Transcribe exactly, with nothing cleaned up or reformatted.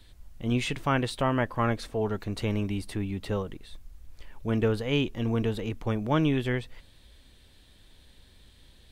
and you should find a StarMechronics folder containing these two utilities. Windows eight and Windows eight point one users